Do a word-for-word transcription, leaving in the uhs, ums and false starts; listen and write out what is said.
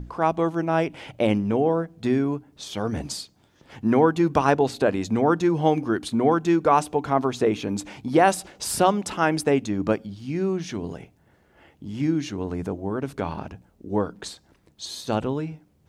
crop overnight, and nor do sermons, nor do Bible studies, nor do home groups, nor do gospel conversations. Yes, sometimes they do, but usually, usually the Word of God works subtly